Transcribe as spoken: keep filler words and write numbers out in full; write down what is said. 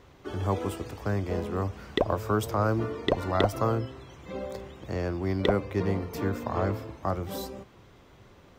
and help us with the clan games, bro. Our first time was last time, and we ended up getting tier five out of